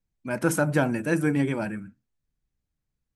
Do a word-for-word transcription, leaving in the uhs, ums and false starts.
मैं तो सब जान लेता इस दुनिया के बारे में।